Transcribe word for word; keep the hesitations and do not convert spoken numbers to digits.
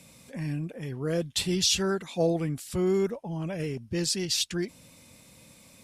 and a red t-shirt holding food on a busy street.